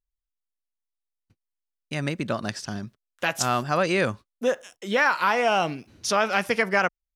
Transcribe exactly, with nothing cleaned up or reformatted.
Yeah, maybe don't next time. That's um. How about you? The, yeah, I um. So I, I think I've got a